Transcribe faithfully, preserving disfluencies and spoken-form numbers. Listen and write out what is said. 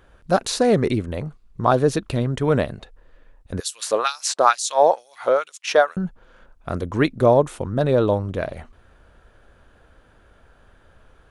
That same evening my visit came to an end, and this was the last I saw or heard of Charon and the Greek god for many a long day.